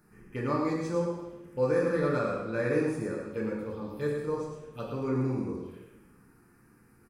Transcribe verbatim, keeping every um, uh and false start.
que nos han hecho poder regalar la herencia de nuestros ancestros a todo el mundo.